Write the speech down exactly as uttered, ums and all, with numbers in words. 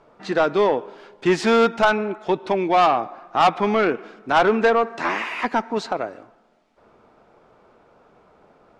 할지라도 비슷한 고통과 아픔을 나름대로 다 갖고 살아요.